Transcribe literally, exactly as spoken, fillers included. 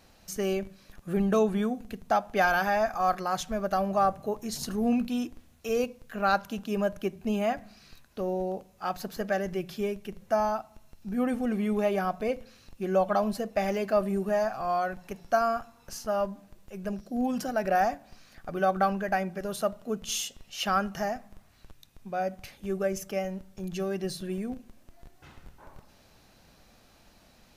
से window view कितना प्यारा है। और लास्ट में बताऊंगा आपको इस रूम की एक रात की कीमत कितनी है। तो आप सबसे पहले देखिए कितना ब्यूटीफुल व्यू है यहाँ पे। ये लॉकडाउन से पहले का व्यू है और कितना सब एकदम कूल सा लग रहा है। अभी लॉकडाउन के टाइम पे तो सब कुछ शांत है, but you guys can enjoy this view.